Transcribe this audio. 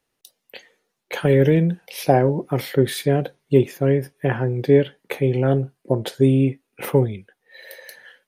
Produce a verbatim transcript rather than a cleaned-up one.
Caerhun, Llew, Arllwysiad, Ieithoedd, Ehangdir, Ceilan, Bontddu, Rhwyn.